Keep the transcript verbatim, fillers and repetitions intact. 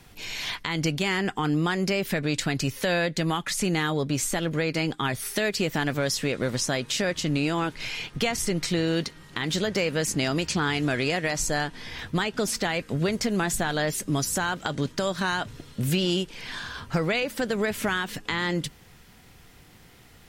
And again, on Monday, February twenty-third, Democracy Now! Will be celebrating our thirtieth anniversary at Riverside Church in New York. Guests include Angela Davis, Naomi Klein, Maria Ressa, Michael Stipe, Wynton Marsalis, Mossab Abutoha, V, Hooray for the Riffraff, and